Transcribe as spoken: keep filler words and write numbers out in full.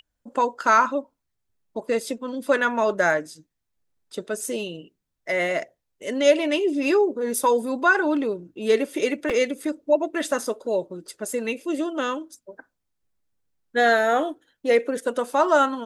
culpar o carro, porque, tipo, não foi na maldade. Tipo assim, é, nele nem viu, ele só ouviu o barulho. E ele, fi- ele, pre- ele ficou para prestar socorro. Tipo assim, nem fugiu, não. Não. E aí, por isso que eu tô falando.